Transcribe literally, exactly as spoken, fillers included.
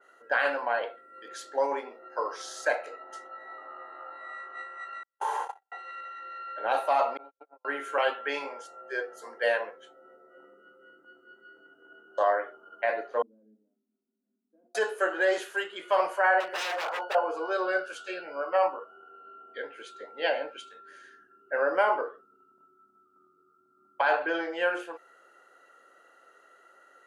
dynamite exploding per second. And I thought me refried beans did some damage. Sorry, had to throw. That's it for today's Freaky Fun Friday, guys. I hope that was a little interesting. And remember, interesting, yeah, interesting. And remember, five billion years from